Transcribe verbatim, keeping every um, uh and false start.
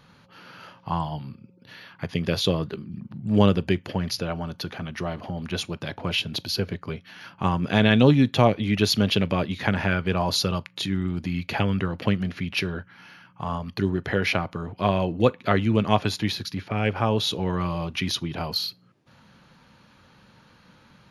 Um, I think that's all the, one of the big points that I wanted to kind of drive home just with that question specifically. Um, and I know you talk, you just mentioned about you kind of have it all set up to the calendar appointment feature um, through Repair Shopper. Uh, what are you, an Office three sixty-five house or a G Suite house?